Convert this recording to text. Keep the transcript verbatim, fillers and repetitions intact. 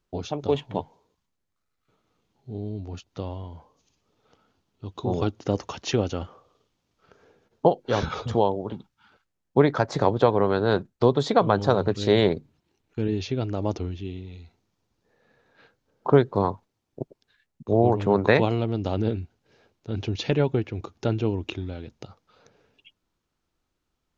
멋있다. 참고 싶어. 오, 멋있다. 야, 그거 어, 갈 때 나도 같이 가자. 어, 야, 좋아. 우리, 우리 같이 가보자, 그러면은. 너도 시간 많잖아, 어, 그래. 그치? 그래, 시간 남아 돌지. 그러니까. 오, 그거를, 그거 좋은데? 하려면 나는, 난 좀 체력을 좀 극단적으로 길러야겠다.